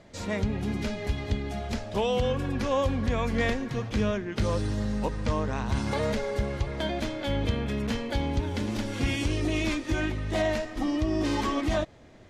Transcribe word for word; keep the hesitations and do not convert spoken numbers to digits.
돈도 명예도 별것 없더라. 힘이 들 때 부르면